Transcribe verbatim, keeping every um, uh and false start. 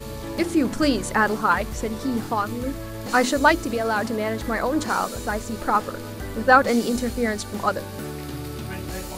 If you please, Adelheid, said he haughtily, I should like to be allowed to manage my own child as I see proper, without any interference from others.